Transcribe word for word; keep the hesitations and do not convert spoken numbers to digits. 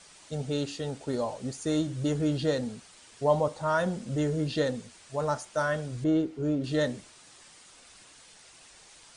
in Haitian Creole. You say Berigen. One more time, Berigen. One last time, Berigen.